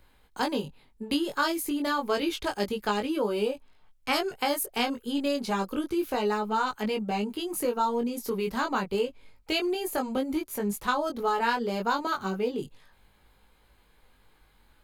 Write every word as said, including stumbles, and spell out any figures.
અને ડીઆઈસીના વરિષ્ઠ અધિકારીઓએ એમએસએમઈને જાગૃતિ ફેલાવવા અને બેંકિંગ સેવાઓની સુવિધા માટે તેમની સંબંધિત સંસ્થાઓ દ્વારા લેવામાં આવેલી